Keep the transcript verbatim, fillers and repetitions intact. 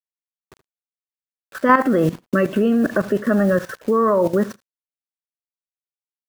Sadly, my dream of becoming a squirrel whispers